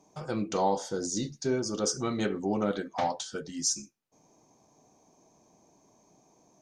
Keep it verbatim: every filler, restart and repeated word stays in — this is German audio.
im Dorf versiegte, so dass immer mehr Bewohner den Ort verließen.